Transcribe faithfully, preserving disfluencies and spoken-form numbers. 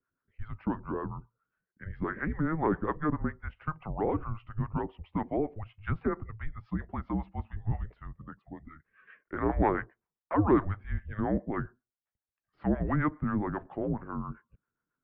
he's a truck driver, and he's like, hey man, like, I've got to make this trip to Rogers to go drop some stuff off, which just happened to be the same place I was supposed to be moving to the next Monday. And I'm like, I'll ride with you, you know, like, so on the way up there, like, I'm calling her,